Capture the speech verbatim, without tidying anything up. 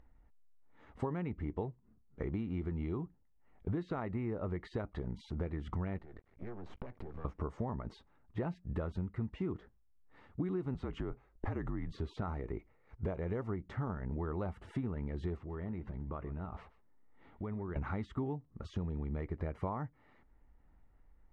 For many people, maybe even you, this idea of acceptance that is granted irrespective of performance just doesn't compute. We live in such a pedigreed society that at every turn we're left feeling as if we're anything but enough. When we're in high school, assuming we make it that far,